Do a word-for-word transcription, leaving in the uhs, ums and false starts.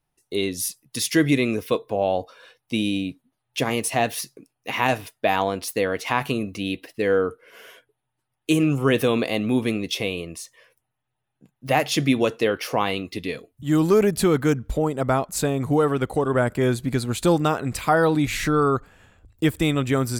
is distributing the football. The Giants have have balance. They're attacking deep. They're in rhythm and moving the chains. That should be what they're trying to do. You alluded to a good point about saying whoever the quarterback is, because we're still not entirely sure if Daniel Jones is